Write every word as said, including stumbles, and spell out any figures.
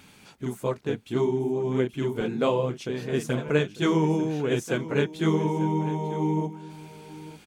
Più forte più e più veloce, e sempre più, e sempre più.